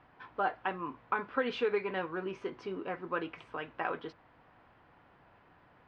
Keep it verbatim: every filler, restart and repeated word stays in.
but I'm I'm pretty sure they're gonna release it to everybody, because like that would just